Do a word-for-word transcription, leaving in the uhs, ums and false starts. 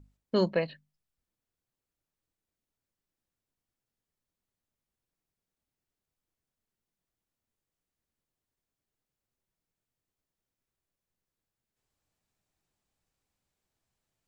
Súper.